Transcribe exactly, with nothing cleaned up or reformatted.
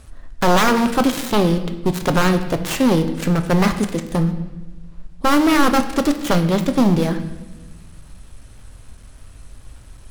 allowing for the shade which divides the trade from a fanaticism, while now back to the strangers of India.